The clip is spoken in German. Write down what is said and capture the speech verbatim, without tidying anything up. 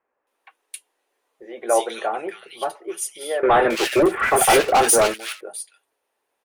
Sie glauben gar nicht, was ich mir in meinem Beruf schon alles anhören musste.